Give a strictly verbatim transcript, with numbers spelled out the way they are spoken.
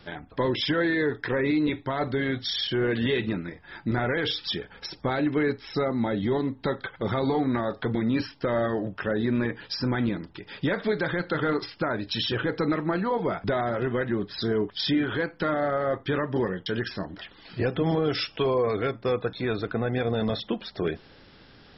По ўсёй краіне падаюць Леніны. Нарэшце спальваецца маёнтак галоўнага камуніста Украіны Сыманенкі. Як вы да гэтага ставіцеся? Гэта нармалёва да рэвалюцыі? Ці гэта пераборы, Александр? Я думаю, што гэта такія заканамерныя наступствы,